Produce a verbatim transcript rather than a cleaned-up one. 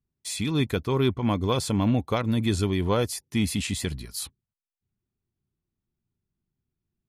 силой которой помогла самому Карнеги завоевать тысячи сердец.